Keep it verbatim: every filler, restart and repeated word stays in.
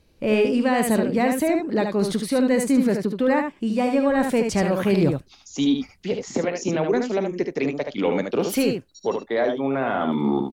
eh, iba a desarrollarse la construcción de esta infraestructura y ya llegó la fecha, Rogelio. Sí, fíjate, se, se inauguran solamente treinta kilómetros, sí, porque hay una,